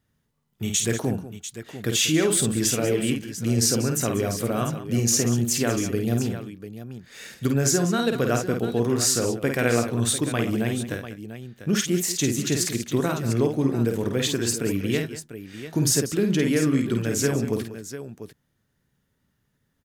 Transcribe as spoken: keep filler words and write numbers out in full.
Nici de cum, căci și eu sunt israelit din sămânța lui Avram, din seminția lui Beniamin. Dumnezeu n-a lepădat pe poporul său pe care l-a cunoscut mai dinainte. Nu știți ce zice Scriptura în locul unde vorbește despre Ilie? Cum se plânge el lui Dumnezeu împotriva